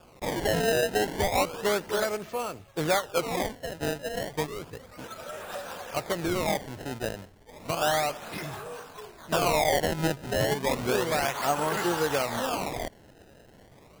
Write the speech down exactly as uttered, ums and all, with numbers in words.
They're, they're having fun. Is that okay? I'll come to your office then. Uh, no, relax. I won't do the government.